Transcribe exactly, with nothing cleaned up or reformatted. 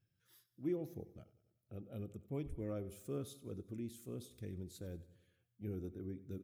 We all thought that. And, and at the point where I was first, where the police first came and said, you know, that they were, the,